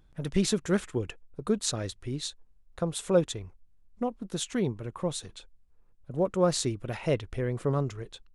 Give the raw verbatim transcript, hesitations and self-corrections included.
and a piece of driftwood, a good-sized piece, comes floating, not with the stream but across it. And what do I see but a head appearing from under it?